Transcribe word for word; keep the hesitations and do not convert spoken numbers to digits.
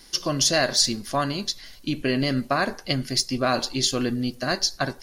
concerts simfònics i prenent part en festivals i solemnitats artístiques.